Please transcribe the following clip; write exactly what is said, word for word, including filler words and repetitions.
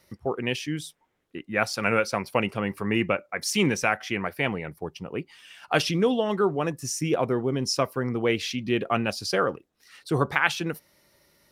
important issues. Yes, and I know that sounds funny coming from me, but I've seen this actually in my family, unfortunately. Uh, she no longer wanted to see other women suffering the way she did unnecessarily. So her passion